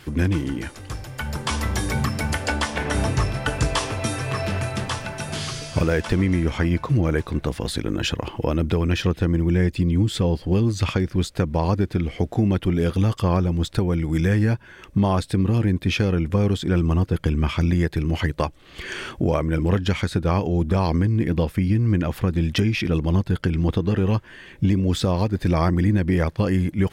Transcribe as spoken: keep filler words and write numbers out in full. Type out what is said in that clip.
اللبناني. علاء التميمي يحييكم وعليكم تفاصيل النشرة. ونبدأ النشرة من ولاية نيو ساوث ويلز، حيث استبعدت الحكومة الإغلاق على مستوى الولاية مع استمرار انتشار الفيروس إلى المناطق المحلية المحيطة. ومن المرجح استدعاء دعم إضافي من أفراد الجيش إلى المناطق المتضررة لمساعدة العاملين بإعطاء